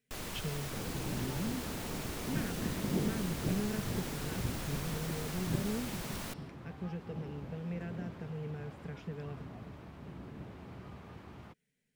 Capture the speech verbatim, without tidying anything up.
Akože to mám veľmi rada, tam oni majú strašne veľa